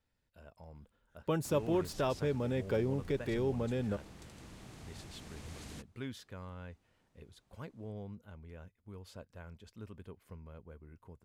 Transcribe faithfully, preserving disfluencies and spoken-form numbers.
પણ સપોર્ટ સ્ટાફે મને કહ્યું કે તેઓ મને ન Blue sky, it was quite warm, and we uh, we all sat down just a little bit up from uh, where we recorded.